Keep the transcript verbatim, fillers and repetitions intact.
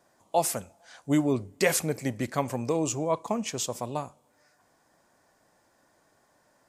often, we will definitely become from those who are conscious of Allah.